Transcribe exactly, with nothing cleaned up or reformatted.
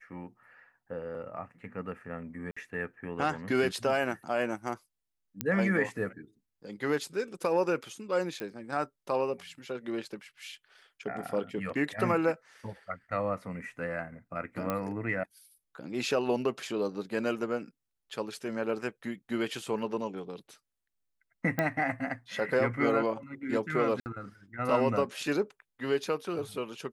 Şu e, Akkeka'da falan güveçte yapıyorlar Ha onu. Hiç güveçte mi? aynen aynen ha. De mi Aynı o. güveçte yapıyorsun? Yani güveçte değil de tavada yapıyorsun da aynı şey. Yani ha tavada pişmiş ha güveçte pişmiş. Çok bir Ha, fark yok. yok Büyük canım. ihtimalle Toprak tava sonuçta yani. Farkı var kanka, olur ya. kanka inşallah onda pişiyorlardır. Genelde ben çalıştığım yerlerde hep gü- güveci sonradan alıyorlardı. Şaka yapmıyorum Yapıyorlar ama sonra güveçi mi yapıyorlar. atıyorlar? Tavada Yalandan. pişirip güveçe atıyorlar sonra çok